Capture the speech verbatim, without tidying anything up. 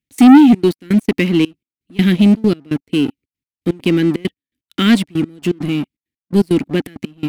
Semi Hindustan سے پہلے یہاں ہندو آباد تھے۔ ان کے مندر آج بھی موجود ہیں۔ بزرگ بتاتے ہیں